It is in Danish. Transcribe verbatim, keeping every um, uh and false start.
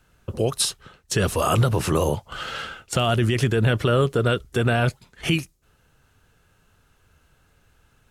brugt til at få andre på floor, så er det virkelig den her plade. Den er, den er helt